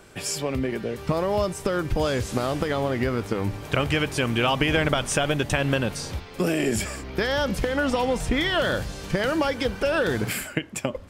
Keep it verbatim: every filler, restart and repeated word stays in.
I just want to make it there. Connor wants third place, and I don't think I want to give it to him. Don't give it to him, dude. I'll be there in about seven to ten minutes. Please. Damn, Tanner's almost here. Tanner might get third. Don't.